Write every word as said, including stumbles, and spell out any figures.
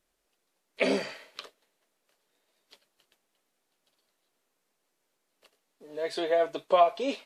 Next we have the Pocky.